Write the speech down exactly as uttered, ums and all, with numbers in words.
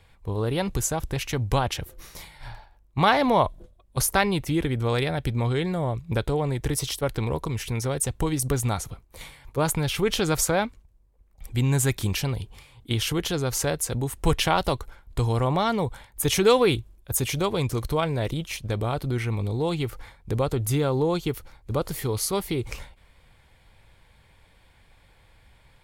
Бо Валеріан писав те, що бачив. Маємо останній твір від Валеріана Підмогильного, датований тридцять четвертим роком, що називається «Повість без назви». Власне, швидше за все, він не закінчений. І швидше за все, це був початок того роману. Це чудовий, це чудова інтелектуальна річ, де багато дуже монологів, де багато діалогів, де багато філософії.